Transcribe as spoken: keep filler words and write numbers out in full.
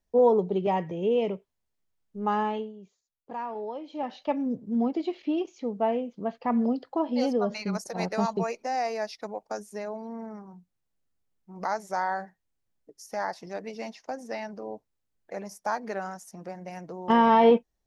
bolo, brigadeiro, mas para hoje acho que é mu- muito difícil, vai, vai ficar muito Mesmo, corrido amiga, assim você me para deu uma boa conseguir. ideia. Acho que eu vou fazer um, um bazar. O que você acha? Já vi gente fazendo pelo Instagram, assim, vendendo. Ai,